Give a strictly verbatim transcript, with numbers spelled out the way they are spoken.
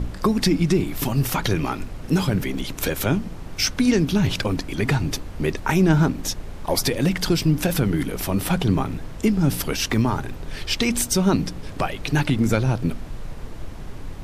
Gute Idee von Fackelmann. Noch ein wenig Pfeffer? Spielend leicht und elegant. Mit einer Hand. Aus der elektrischen Pfeffermühle von Fackelmann. Immer frisch gemahlen. Stets zur Hand. Bei knackigen Salaten